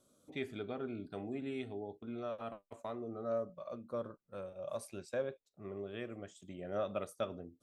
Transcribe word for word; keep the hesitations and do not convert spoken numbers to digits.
في الإيجار التمويلي هو كل اللي أنا أعرف عنه إن أنا بأجر آه، أصل ثابت من غير ما أشتريه. يعني أنا أقدر أستخدم